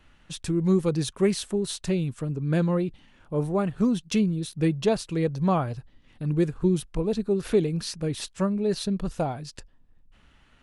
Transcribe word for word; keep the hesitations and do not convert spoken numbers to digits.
to remove a disgraceful stain from the memory of one whose genius they justly admired, and with whose political feelings they strongly sympathized.